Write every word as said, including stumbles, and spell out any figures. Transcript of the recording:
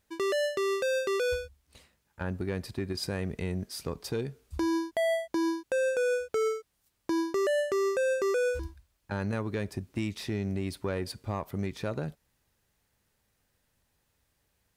And we're going to do the same in slot two. And now we're going to detune these waves apart from each other.